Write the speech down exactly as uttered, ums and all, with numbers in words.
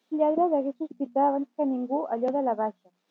Lladre degué sospitar abans que ningú allò de la baixa.